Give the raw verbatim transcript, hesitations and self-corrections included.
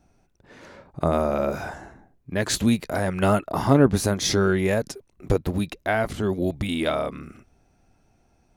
Uh, next week, I am not one hundred percent sure yet, but the week after will be um,